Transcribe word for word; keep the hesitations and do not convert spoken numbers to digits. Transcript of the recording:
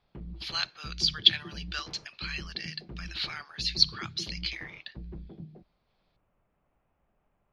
Flatboats were generally built and piloted by the farmers whose crops they carried.